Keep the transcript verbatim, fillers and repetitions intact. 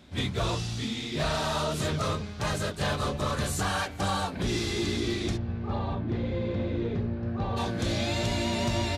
Because Beelzebub has a devil put aside for me, for me.